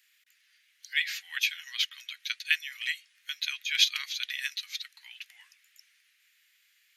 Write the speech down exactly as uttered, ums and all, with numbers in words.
Reforger was conducted annually until just after the end of the Cold War.